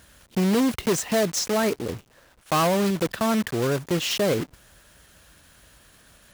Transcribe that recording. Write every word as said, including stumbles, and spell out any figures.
He moved his head slightly, following the contour of this shape.